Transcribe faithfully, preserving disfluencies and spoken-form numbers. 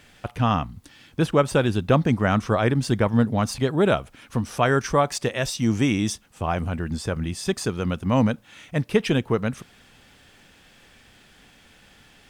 dot com. This website is a dumping ground for items the government wants to get rid of, from fire trucks to S U Vs, five hundred seventy-six of them at the moment, and kitchen equipment.